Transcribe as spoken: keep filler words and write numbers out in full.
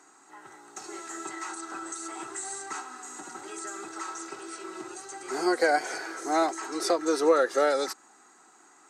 Okay, well, let's hope this works, right? Let's